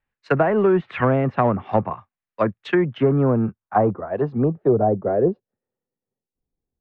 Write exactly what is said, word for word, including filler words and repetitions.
So they lose Taranto and Hopper, like two genuine A-graders, midfield A-graders.